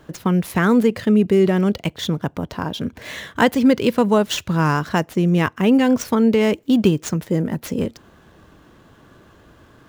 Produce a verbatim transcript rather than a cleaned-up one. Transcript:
von Fernsehkrimibildern und Actionreportagen. Als ich mit Eva Wolf sprach, hat sie mir eingangs von der Idee zum Film erzählt.